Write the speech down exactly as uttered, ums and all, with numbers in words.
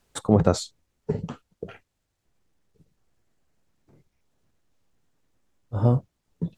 ¿Cómo estás? Ajá.